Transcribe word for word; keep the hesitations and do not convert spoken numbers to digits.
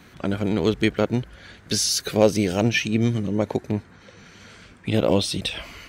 eine von den U S B-Platten, bis quasi ranschieben und dann mal gucken, wie das aussieht.